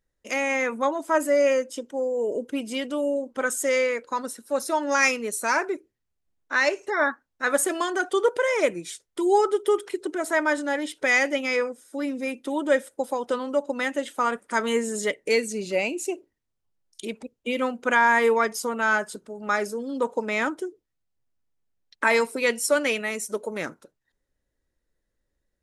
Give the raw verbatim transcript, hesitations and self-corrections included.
É, vamos fazer, tipo, o pedido para ser como se fosse online, sabe? Aí tá. Aí você manda tudo para eles. Tudo, tudo que tu pensar e imaginar, eles pedem. Aí eu fui, enviei tudo, aí ficou faltando um documento, eles falaram que estava em exige- exigência e pediram para eu adicionar, tipo, mais um documento. Aí eu fui e adicionei, né, esse documento.